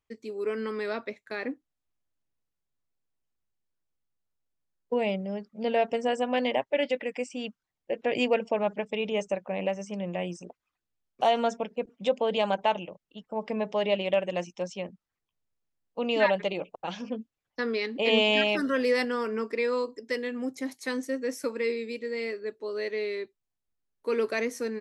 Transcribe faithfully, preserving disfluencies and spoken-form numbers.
el tiburón no me va a pescar. Bueno, no lo había pensado de esa manera, pero yo creo que sí, de to- igual forma preferiría estar con el asesino en la isla. Además, porque yo podría matarlo y como que me podría librar de la situación, unido a lo Claro, anterior. también. En mi caso, Eh, en realidad, no, no creo tener muchas chances de sobrevivir, de, de poder eh, colocar eso en,